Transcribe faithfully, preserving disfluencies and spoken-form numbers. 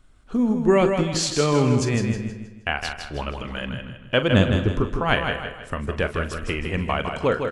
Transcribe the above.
"Who brought these stones in?" asked one of the men, evidently the proprietor, from the deference paid him by the clerk.